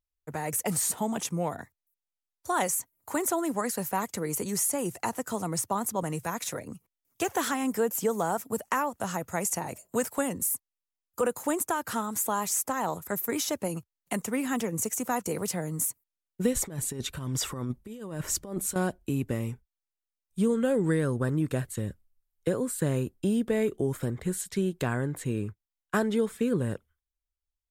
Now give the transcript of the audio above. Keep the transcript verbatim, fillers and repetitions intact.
bags, and so much more. Plus, Quince only works with factories that use safe, ethical, and responsible manufacturing. Get the high-end goods you'll love without the high price tag with Quince. Go to quince.com slash style for free shipping and three sixty-five day returns. This message comes from B O F sponsor eBay. You'll know real when you get it. It'll say eBay Authenticity Guarantee. And you'll feel it.